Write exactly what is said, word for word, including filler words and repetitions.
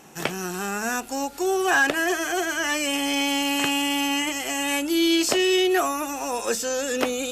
啊，姑姑啊那耶，你是我是你。